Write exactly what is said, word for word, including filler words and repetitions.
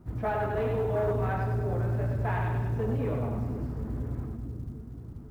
try to label all of my supporters as fascists and neo-Nazis.